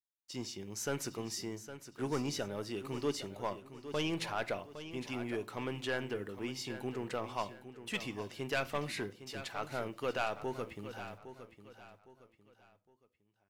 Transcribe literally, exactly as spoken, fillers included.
进行三次更新。如果你想了解更多情况，欢迎查找并订阅 Common Gender 的微信公众账号，具体的添加方式请查看各大播客平台。